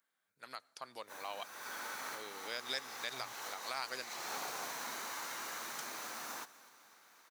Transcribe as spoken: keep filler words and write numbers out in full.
น้ำหนักท่อนบนของเราอ่ะเออเล่นเล่นหลังหลังล่างก็จะ